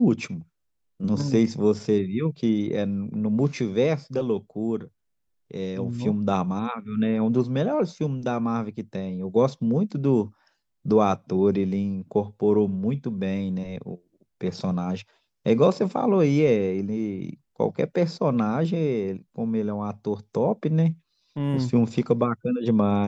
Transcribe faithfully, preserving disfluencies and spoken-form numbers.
último. Não sei se Hum, você viu que é no Multiverso da Loucura. É um no- filme da Marvel, né? É um dos melhores filmes da Marvel que tem. Eu gosto muito do, do ator, ele incorporou muito bem, né, o personagem. É igual você falou aí, é, ele, qualquer personagem, ele- como ele é um ator top, né? Os hum. filmes ficam bacana demais.